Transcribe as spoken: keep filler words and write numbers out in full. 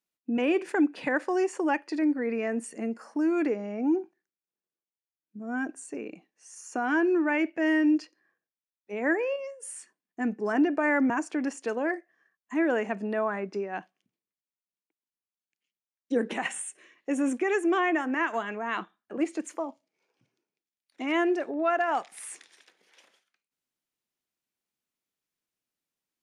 made from carefully selected ingredients, including, let's see, sun-ripened berries and blended by our master distiller? I really have no idea. Your guess is as good as mine on that one. Wow, at least it's full. And what else?